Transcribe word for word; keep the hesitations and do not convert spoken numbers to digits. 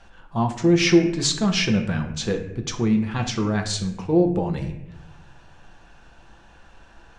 After a short discussion about it between Hatteras and Clawbonny,